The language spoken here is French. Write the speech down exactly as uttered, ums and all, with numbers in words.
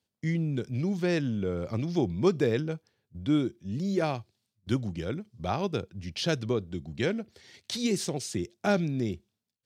une nouvelle, un nouveau modèle de l'I A de Google, Bard, du chatbot de Google, qui est censé amener